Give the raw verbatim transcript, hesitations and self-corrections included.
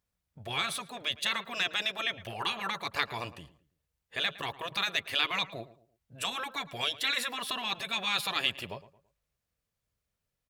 ବୟସକୁ ବିଚାରକୁ ନେବେନି ବୋଲି ବଡ଼ ବଡ଼ କଥା କହନ୍ତି, ହେଲେ ପ୍ରକୃତରେ ଦେଖିଲା ବେଳକୁ ଯୋଉ ଲୋକ ପଇଁଚାଳିଶ ବର୍ଷରୁ ଅଧିକ ବୟସର ହେଇଥିବ